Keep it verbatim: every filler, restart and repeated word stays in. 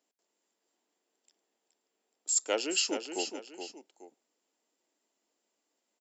скажи шутку